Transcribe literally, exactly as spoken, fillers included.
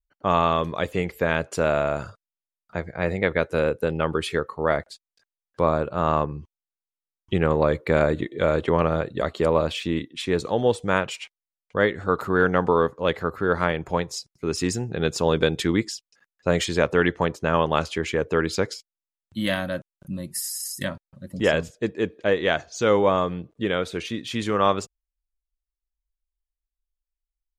Um, I think that uh, I, I think I've got the the numbers here correct, but um, you know, like uh, uh, Joanna Yakiela, she she has almost matched right her career number of like her career high in points for the season, and it's only been two weeks. So I think she's got thirty points now, and last year she had thirty-six. Yeah, that makes yeah. I think yeah, so. it it uh, yeah. So um, you know, so she she's doing obviously.